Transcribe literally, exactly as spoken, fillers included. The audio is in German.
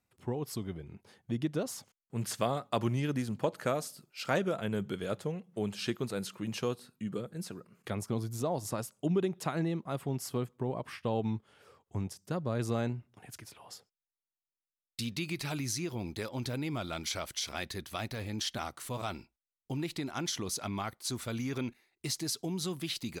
Pro zu gewinnen. Wie geht das? Und zwar abonniere diesen Podcast, schreibe eine Bewertung und schick uns einen Screenshot über Instagram. Ganz genau sieht es aus. Das heißt, unbedingt teilnehmen, iPhone zwölf Pro abstauben und dabei sein. Und jetzt geht's los. Die Digitalisierung der Unternehmerlandschaft schreitet weiterhin stark voran. Um nicht den Anschluss am Markt zu verlieren, ist es umso wichtiger,